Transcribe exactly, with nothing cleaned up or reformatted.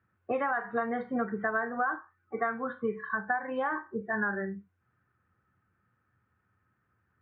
erabat klandestinoki zabaldua eta guztiz jazarria izan arren.